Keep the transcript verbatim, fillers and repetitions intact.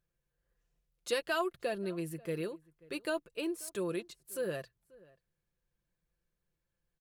Check out کرنہٕ وِزِ کٔرِو 'پک اپ ان سٹورٕچ' ژٲر۔